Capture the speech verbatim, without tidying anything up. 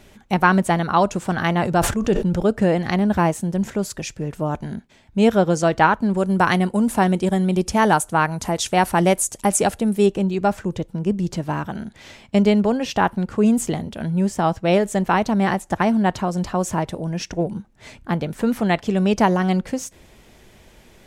Er war mit seinem Auto von einer überfluteten Brücke in einen reißenden Fluss gespült worden. Mehrere Soldaten wurden bei einem Unfall mit ihren Militärlastwagen teils schwer verletzt, als sie auf dem Weg in die überfluteten Gebiete waren. In den Bundesstaaten Queensland und New South Wales sind weiter mehr als dreihunderttausend Haushalte ohne Strom. An dem fünfhundert Kilometer langen Küsten